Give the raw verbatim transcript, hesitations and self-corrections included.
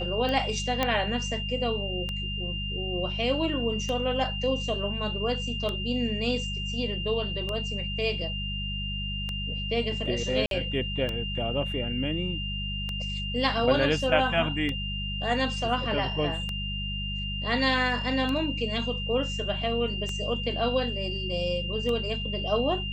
اللي هو لا اشتغل على نفسك كده و- و- وحاول، وان شاء الله لا توصل. هما دلوقتي طالبين ناس كتير، الدول دلوقتي محتاجة محتاجة في انت الاشغال. انت بت- بتعرفي الماني لا هو انا ولا لسه بصراحة، هتاخدي؟ انا لسه بصراحة هتاخدي لا. كورس؟ انا انا ممكن اخد كورس، بحاول، بس قلت الاول ال- جوزي هو اللي ياخد الاول.